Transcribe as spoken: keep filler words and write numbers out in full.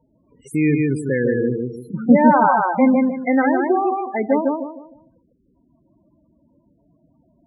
huge disparities. Yeah, and, and, and I don't, I don't